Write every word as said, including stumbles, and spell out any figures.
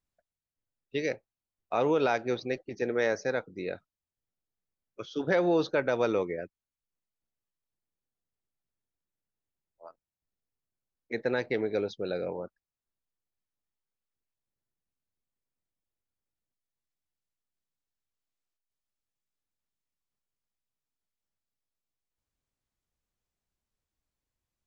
ठीक है। और वो लाके उसने किचन में ऐसे रख दिया, और सुबह वो उसका डबल हो गया। हाँ, इतना केमिकल उसमें लगा हुआ था।